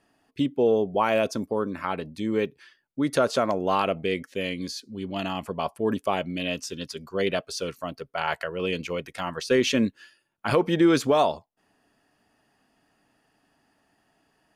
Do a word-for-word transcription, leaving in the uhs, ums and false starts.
people, why that's important, how to do it. We touched on a lot of big things. We went on for about forty-five minutes, and it's a great episode front to back. I really enjoyed the conversation. I hope you do as well.